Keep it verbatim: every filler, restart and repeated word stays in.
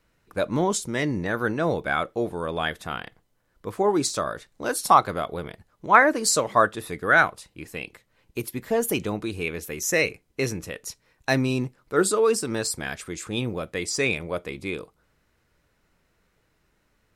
that most men never know about over a lifetime. Before we start, let's talk about women. Why are they so hard to figure out, you think? It's because they don't behave as they say, isn't it? I mean, there's always a mismatch between what they say and what they do.